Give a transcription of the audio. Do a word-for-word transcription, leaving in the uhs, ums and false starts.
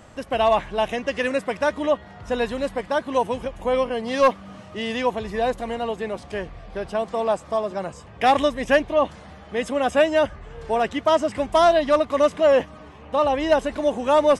Te esperaba, la gente quería un espectáculo, se les dio un espectáculo, fue un juego reñido y digo felicidades también a los dinos que, que le echaron todas las, todas las ganas. Carlos, mi centro, me hizo una seña, por aquí pasas compadre, yo lo conozco de toda la vida, sé cómo jugamos.